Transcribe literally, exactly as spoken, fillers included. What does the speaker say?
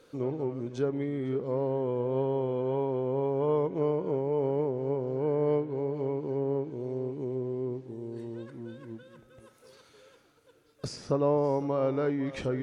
جميعا السلام عليك